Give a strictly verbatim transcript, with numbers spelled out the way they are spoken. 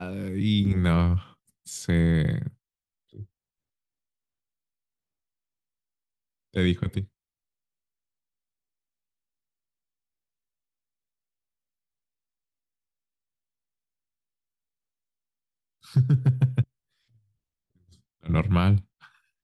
Ay, no. Sí. Te dijo a ti. Lo normal.